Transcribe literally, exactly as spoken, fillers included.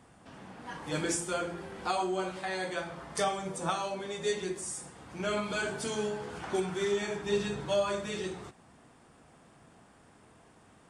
يا مستر أول حاجة count how many digits. Number two compare digit by digit.